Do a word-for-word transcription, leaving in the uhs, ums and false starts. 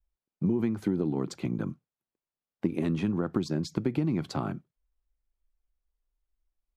moving through the Lord's kingdom. The engine represents the beginning of time.